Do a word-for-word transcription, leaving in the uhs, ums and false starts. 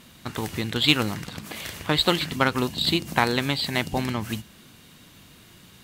το οποίο είναι το Zeroland. Ευχαριστώ όλους για την παρακολούθηση. Τα λέμε σε ένα επόμενο βίντεο.